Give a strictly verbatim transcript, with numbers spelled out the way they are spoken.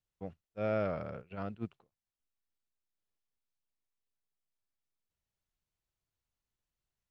Bon, ça, euh, j'ai un doute, quoi.